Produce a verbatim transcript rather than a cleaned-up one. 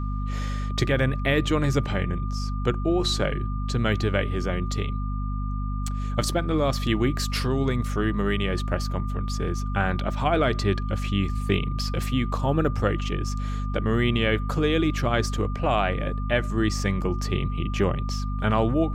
to get an edge on his opponents, but also to motivate his own team. I've spent the last few weeks trawling through Mourinho's press conferences, and I've highlighted a few themes, a few common approaches that Mourinho clearly tries to apply at every single team he joins. And I'll walk